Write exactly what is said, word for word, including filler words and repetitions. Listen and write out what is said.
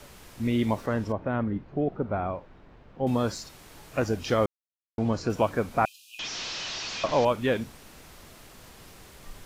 me, my friends, my family talk about almost as a joke, almost as like a bad, oh yeah,